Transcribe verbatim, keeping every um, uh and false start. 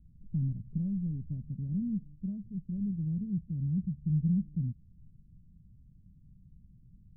Tamara Krojza i Petar Jeremić prošle srede govorili su o najčešćim greškama